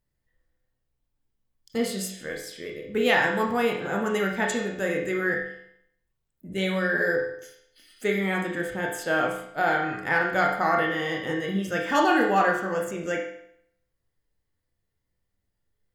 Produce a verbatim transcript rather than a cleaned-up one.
It's just frustrating. But yeah, at one point when they were catching, the, they were they were figuring out the drift net stuff. Um, Adam got caught in it, and then he's like held underwater for what seems like